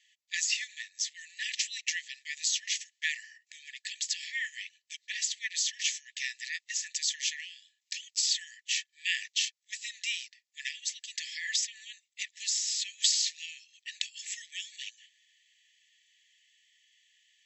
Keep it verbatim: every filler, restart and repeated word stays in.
As humans, we're naturally driven by the search for better, but when it comes to hiring, the best way to search for a candidate isn't to search at all. Don't search, match with Indeed. When I was looking to hire someone, it was so slow and overwhelming.